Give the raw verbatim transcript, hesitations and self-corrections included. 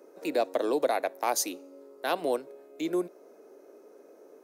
tidak perlu beradaptasi. Namun, di dunia